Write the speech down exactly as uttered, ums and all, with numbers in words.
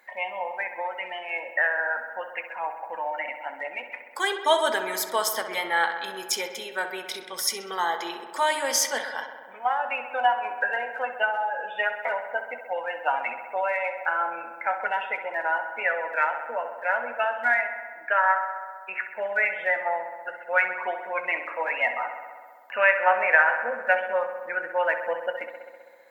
krenuo ove godine e, potekao korone i pandemik. Kojim povodom je uspostavljena inicijativa V C C C Mladi? Koja joj je svrha? Mladi su nam rekli da žele ostati povezani. To je um, kako naše generacije odrastu u Australiji. Važno je da ih povežemo sa svojim kulturnim korijenima. To je glavni razlog zašto ljudi vole postati